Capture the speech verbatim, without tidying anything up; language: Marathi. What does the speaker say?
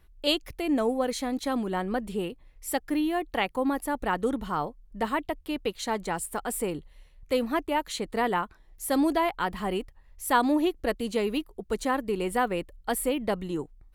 एक ते नऊ वर्षांच्या मुलांमध्ये सक्रिय ट्रॅकोमाचा प्रादुर्भाव दहा टक्के पेक्षा जास्त असेल, तेव्हा त्या क्षेत्राला समुदाय आधारित, सामूहिक प्रतिजैविक उपचार दिले जावेत, असे डब्ल्यू.